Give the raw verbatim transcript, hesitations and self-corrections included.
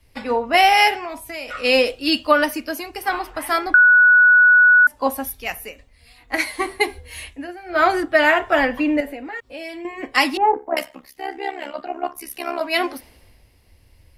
llover, no sé, eh, y con la situación que estamos pasando, cosas que hacer. Entonces nos vamos a esperar para el fin de semana. En, ayer, pues, porque ustedes vieron el otro vlog, si es que no lo vieron, pues